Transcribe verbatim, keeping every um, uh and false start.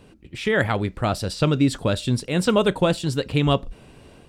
share how we process some of these questions and some other questions that came up